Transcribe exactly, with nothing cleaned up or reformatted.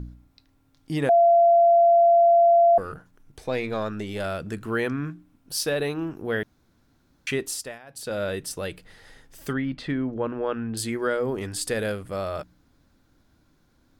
you know, playing on the uh, the Grim setting where shit stats, uh, it's like three two one one zero instead of uh,